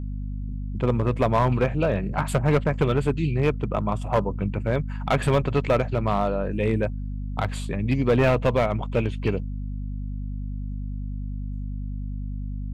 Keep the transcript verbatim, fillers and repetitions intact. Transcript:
انت لما تطلع معاهم رحله، يعني احسن حاجه في رحله المدرسه دي ان هي بتبقى مع صحابك، انت فاهم، عكس ما انت تطلع رحله مع العيله. عكس يعني دي بيبقى ليها طابع مختلف كده.